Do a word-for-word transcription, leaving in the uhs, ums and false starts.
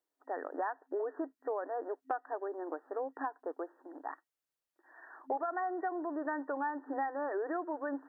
달러, 약 오십조 원에 육박하고 있는 것으로 파악되고 있습니다. 오바마 행정부 기간 동안 지난해 의료 부분